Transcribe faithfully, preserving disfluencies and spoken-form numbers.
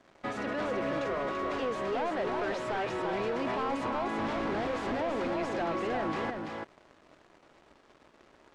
Stability control. Is love at first sight really possible? Let us know when you stop in.